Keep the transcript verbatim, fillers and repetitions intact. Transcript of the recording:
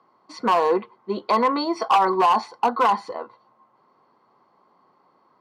In this mode, the enemies are less aggressive.